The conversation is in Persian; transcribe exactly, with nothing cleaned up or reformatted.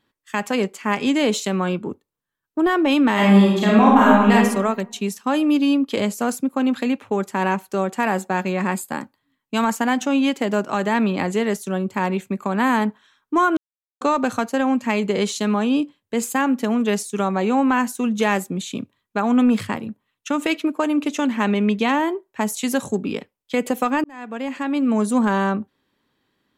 خطای تایید اجتماعی بود. اونم به این معنی که ما معمولا سراغ چیزهایی میریم که احساس میکنیم خیلی پرطرفدارتر از بقیه هستن. یا مثلا چون یه تعداد آدمی از یه رستورانی تعریف میکنن، ما هم ناگاه به خاطر اون تایید اجتماعی به سمت اون رستوران و یا اون محصول جذب میشیم و اونو میخریم. چون فکر میکنیم که چون همه میگن پس چیز خوبیه. که اتفاقا درباره همین موضوع هم